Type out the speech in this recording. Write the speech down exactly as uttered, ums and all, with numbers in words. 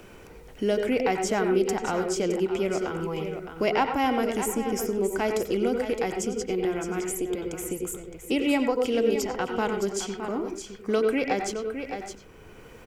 Lokri acha mita auchiel gi piero ang'wen. We apaya ma Kisii Kisumu kaeto ilokri achich e ndara mar C twenty-six. Iriembo kilomita apar gochiko. Lokri ach